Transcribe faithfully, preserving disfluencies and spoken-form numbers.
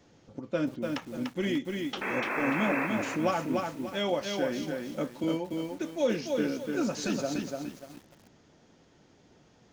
Portanto, cumprir o nosso lado, eu achei que depois das ações